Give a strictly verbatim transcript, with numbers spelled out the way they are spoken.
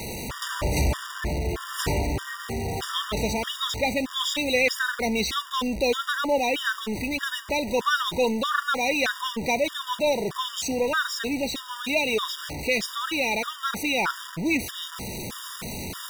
Nuestros amigos que hacen posible esta transmisión con Toyota Mobile, con Clínica Talco, con Dona Bahía, con Cabello Motor, Surhogar, Servicios Inmobiliarios, Gestoría, Aragón García, Wi-Fi.